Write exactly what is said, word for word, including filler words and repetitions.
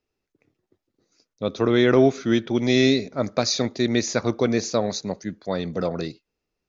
Notre héros fut étonné, impatienté, mais sa reconnaissance n'en fut point ébranlée.